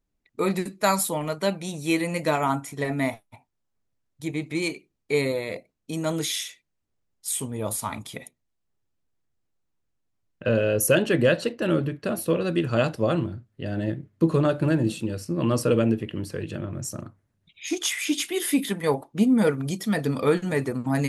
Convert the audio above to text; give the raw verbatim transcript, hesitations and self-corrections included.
Öldükten sonra da bir yerini garantileme gibi bir e, inanış sunuyor sanki. Ee, sence gerçekten öldükten sonra da bir hayat var mı? Yani bu konu hakkında ne düşünüyorsun? Ondan sonra ben de fikrimi söyleyeceğim hemen sana. Hiç hiçbir fikrim yok. Bilmiyorum, gitmedim, ölmedim. Hani